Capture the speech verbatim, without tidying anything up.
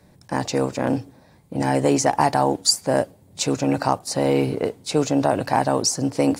our children. You know, these are adults that children look up to. Children don't look at adults and think